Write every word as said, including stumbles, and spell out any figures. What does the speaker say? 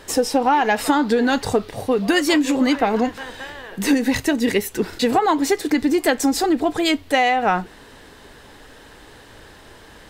Ce sera à la fin de notre pro deuxième journée pardon, de l'ouverture du resto. J'ai vraiment apprécié toutes les petites attentions du propriétaire.